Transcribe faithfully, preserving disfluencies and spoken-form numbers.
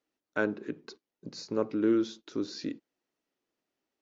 And it it's not loose to see.